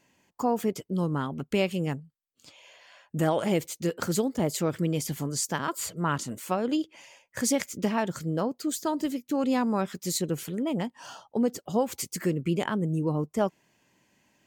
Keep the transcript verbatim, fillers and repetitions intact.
COVID-normaal beperkingen. Wel heeft de gezondheidszorgminister van de staat, Maarten Fauli, gezegd de huidige noodtoestand in Victoria morgen te zullen verlengen om het hoofd te kunnen bieden aan de nieuwe hotel.